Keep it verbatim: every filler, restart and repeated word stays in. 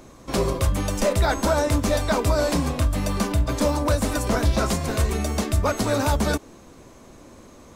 Take our wine, take our wine. Don't waste this precious time. What will happen?